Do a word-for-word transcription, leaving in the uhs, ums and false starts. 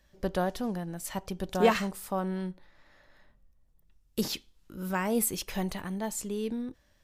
Bedeutungen. Es hat die Bedeutung ja. von, ich weiß, ich könnte anders leben.